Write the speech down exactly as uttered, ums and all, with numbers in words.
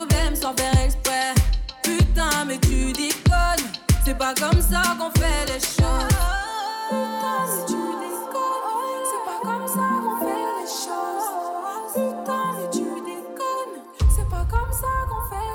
problème sans faire exprès. Putain, mais tu déconnes. C'est pas comme ça qu'on fait les choses. Putain, mais tu déconnes. C'est pas comme ça qu'on fait les choses. Putain, mais tu déconnes. C'est pas comme ça qu'on fait.